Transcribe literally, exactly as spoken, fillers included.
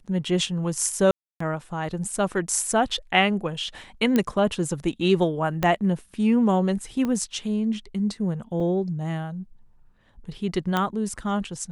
The magician was so terrified and suffered such anguish in the clutches of the evil one that in a few moments he was changed into an old man. But he did not lose consciousness.